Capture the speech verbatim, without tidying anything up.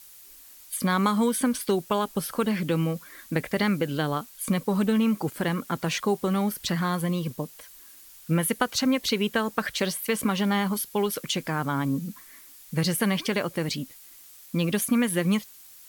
S námahou jsem stoupala po schodech domu, ve kterém bydlela, s nepohodlným kufrem a taškou plnou z přeházených bot. V mezipatře mě přivítal pach čerstvě smaženého spolu s očekáváním. Dveře se nechtěly otevřít. Někdo s nimi zevnitř